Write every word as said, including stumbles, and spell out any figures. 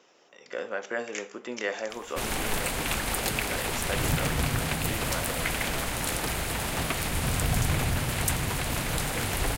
because my parents have been putting their high hopes on me, like study stuff, doing my